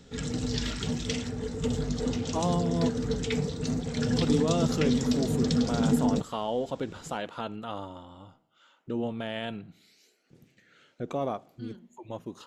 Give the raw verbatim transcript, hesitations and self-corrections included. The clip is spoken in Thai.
อ๋อพอดีว่าเคยมีครูฝึกมาสอนเขาเขาเป็นสายพันธุ์อ่าโดเบอร์แมนแล้วก็แบบมีอืมครูฝึกมาฝึก